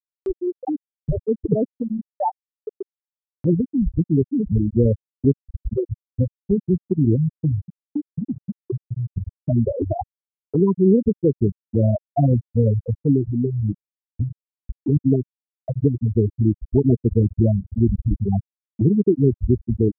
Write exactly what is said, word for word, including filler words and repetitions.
And I can look at this as a similar to me. What makes a great team? What makes a great team? What makes a great team?